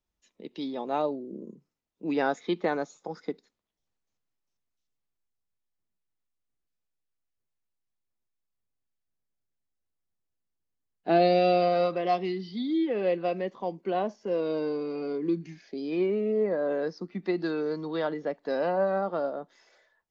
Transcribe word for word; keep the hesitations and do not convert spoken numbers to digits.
Et puis, il y en a où où il y a un script et un assistant script. Euh, bah, la régie, euh, elle va mettre en place euh, le buffet, euh, s'occuper de nourrir les acteurs, euh,